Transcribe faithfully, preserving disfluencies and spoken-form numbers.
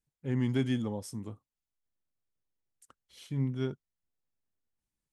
Emin de değildim aslında. Şimdi